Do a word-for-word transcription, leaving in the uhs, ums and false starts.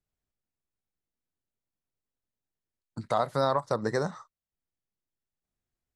انت عارف ان انا رحت قبل كده؟